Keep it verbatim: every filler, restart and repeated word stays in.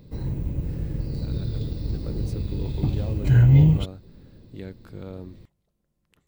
Для мене це було уявлення Бога як